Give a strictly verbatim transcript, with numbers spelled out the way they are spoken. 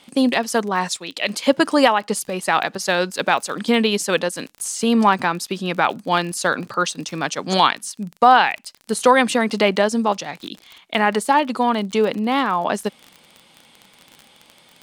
themed episode last week. And typically I like to space out episodes about certain Kennedys so it doesn't seem like I'm speaking about one certain person too much at once. But the story I'm sharing today does involve Jackie. And I decided to go on and do it now as the